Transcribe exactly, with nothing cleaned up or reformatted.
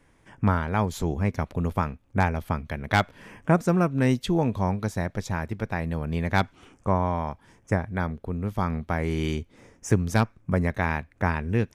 มาเล่าสู่ให้กับคุณผู้ฟังได้รับฟังกันนะครับครับสำหรับในช่วงของกระแสประชาธิปไตยในวันนี้นะครับก็จะนำคุณผู้ฟังไปซึมซับบรรยากาศการเลือก